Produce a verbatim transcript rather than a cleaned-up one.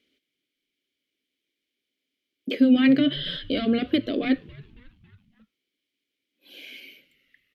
คือบ้านก็ยอมรับผิด แต่ว่า